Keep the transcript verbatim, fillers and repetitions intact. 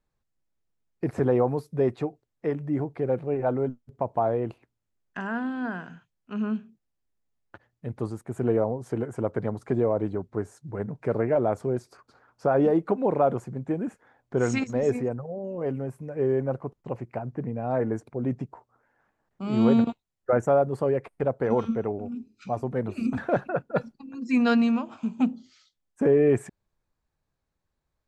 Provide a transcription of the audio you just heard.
Él se la íbamos, de hecho, él dijo que era el regalo del papá de él. Ah, ujú. Entonces que se la íbamos, se, la se la teníamos que llevar y yo, pues bueno, qué regalazo esto. O sea, ahí ahí como raro, ¿sí me entiendes? Pero él Sí, me sí, decía, sí. no, él no es na- eh, narcotraficante ni nada, él es político. Y bueno, Mm, yo a esa edad no sabía que era peor, pero mm. más o menos. Es como un sinónimo. Sí, sí,